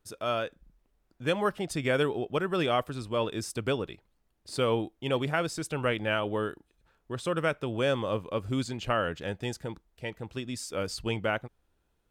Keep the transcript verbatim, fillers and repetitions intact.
uh, them working together, what it really offers as well is stability. So, you know, we have a system right now where we're sort of at the whim of, of who's in charge, and things com- can't completely uh, swing back.